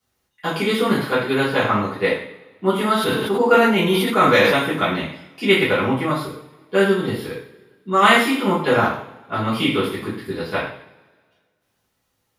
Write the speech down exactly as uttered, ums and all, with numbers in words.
あ、切れそうなの使ってください、半額で。持ちます。そこからね、にしゅうかんかやさんしゅうかんね、切れてから持ちます。大丈夫です。まあ、怪しいと思ったら、あの、火通して食ってください。